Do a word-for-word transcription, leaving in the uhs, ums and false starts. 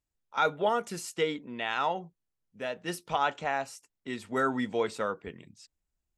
I want to state now that this podcast is where we voice our opinions.